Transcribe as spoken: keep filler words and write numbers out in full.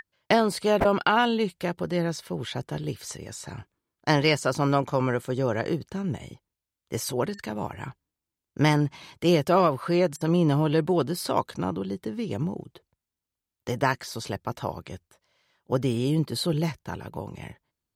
önskar jag dem all lycka på deras fortsatta livsresa. En resa som de kommer att få göra utan mig. Det är så det ska vara. Men det är ett avsked som innehåller både saknad och lite vemod. Det är dags att släppa taget. Och det är ju inte så lätt alla gånger.